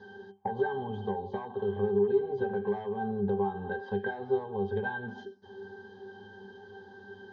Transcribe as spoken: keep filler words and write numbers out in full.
Els amos dels altres redolins arreglaven davant de sa casa les grans